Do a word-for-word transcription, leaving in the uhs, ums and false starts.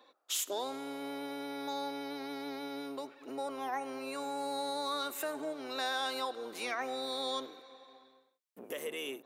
صم بكم عمي فهم لا يرجعون. गहरे